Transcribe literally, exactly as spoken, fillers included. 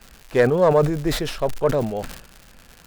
কেন আমাদের দেশের সবকটা